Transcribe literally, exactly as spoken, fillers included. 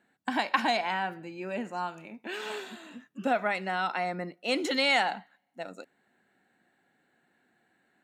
I, I am the U S Army. But right now I am an engineer. That was it.